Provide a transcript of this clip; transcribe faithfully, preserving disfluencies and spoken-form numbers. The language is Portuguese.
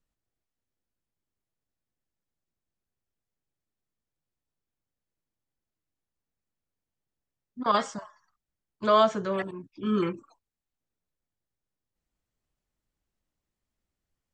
Nossa, nossa, do... Uhum.